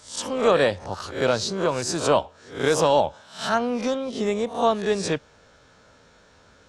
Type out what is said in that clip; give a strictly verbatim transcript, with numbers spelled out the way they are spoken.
청결에 더 각별한 신경을 쓰죠. 그래서 항균 기능이 포함된 제품